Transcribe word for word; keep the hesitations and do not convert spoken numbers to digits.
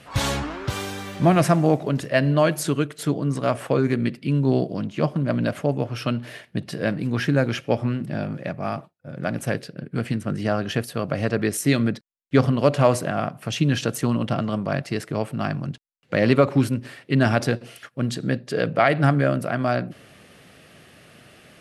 Moin aus Hamburg und erneut zurück zu unserer Folge mit Ingo und Jochen. Wir haben in der Vorwoche schon mit ähm, Ingo Schiller gesprochen. Äh, er war äh, lange Zeit, äh, über vierundzwanzig Jahre Geschäftsführer bei Hertha B S C und mit Jochen Rothaus, er verschiedene Stationen, unter anderem bei T S G Hoffenheim und Bayer Leverkusen innehatte. Und mit äh, beiden haben wir uns einmal